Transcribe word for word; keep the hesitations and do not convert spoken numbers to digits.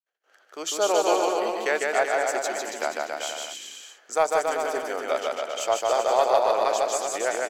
Kılıçdaroğlu ilk kez erken seçim ilan etmiş. Zaten yönetemiyorlar. Şartlar daha da ağırlaşmıştır diye